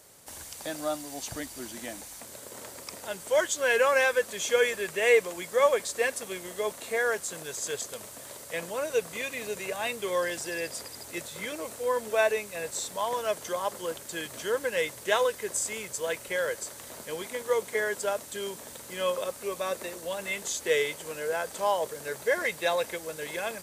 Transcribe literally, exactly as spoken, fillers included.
and run little sprinklers again. Unfortunately, I don't have it to show you today, but we grow extensively. We grow carrots in this system. And one of the beauties of the Eindor is that it's, it's uniform wetting and it's small enough droplet to germinate delicate seeds like carrots. And we can grow carrots up to, you know, up to about the one inch stage when they're that tall. And they're very delicate when they're young.